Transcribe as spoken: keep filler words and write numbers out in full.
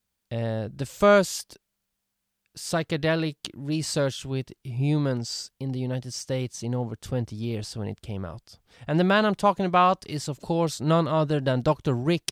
uh, the first psychedelic research with humans in the United States in over twenty years when it came out. And the man I'm talking about is, of course, none other than Doctor Rick